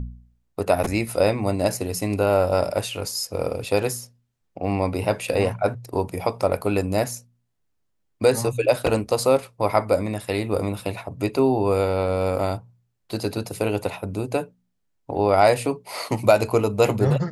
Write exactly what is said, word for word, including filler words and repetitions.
وتعذيب، فاهم؟ وان آسر ياسين ده اشرس آه، شرس، وما بيحبش اي اه. حد وبيحط على كل الناس. بس اه. وفي الاخر انتصر وحب امينه خليل، وامينه خليل حبته، و توته توته فرغت الحدوته وعاشوا بعد كل الضرب ده.